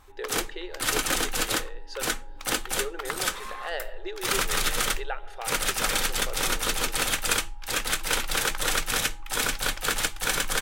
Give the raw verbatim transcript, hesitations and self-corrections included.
det er okay, og det er ikke sådan i jævne mellemrum, så der er liv i det, men det er langt fra det samme som folk.